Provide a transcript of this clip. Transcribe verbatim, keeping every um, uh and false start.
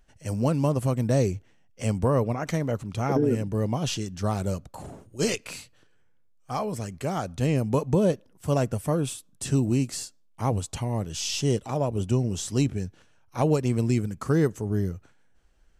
in one motherfucking day. And bro, when I came back from Thailand, bro, my shit dried up quick. I was like, God damn. But but for like the first two weeks, I was tired as shit. All I was doing was sleeping. I wasn't even leaving the crib for real.